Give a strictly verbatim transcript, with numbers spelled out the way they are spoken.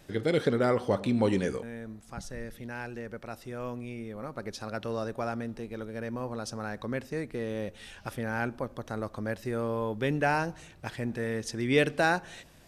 Secretario General Joaquín Mollinedo. En fase final de preparación y bueno, para que salga todo adecuadamente, que es lo que queremos por la Semana de Comercio y que al final pues, pues los comercios vendan, la gente se divierta.